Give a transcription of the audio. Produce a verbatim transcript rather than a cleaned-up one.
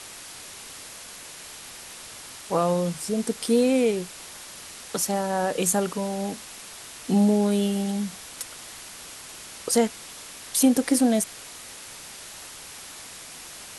Wow, siento que, o sea, es algo muy, o sea, siento que es una